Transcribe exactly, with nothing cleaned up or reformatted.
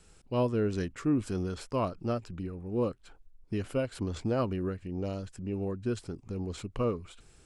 While there is a truth in this thought not to be overlooked, the effects must now be recognized to be more distant than was supposed.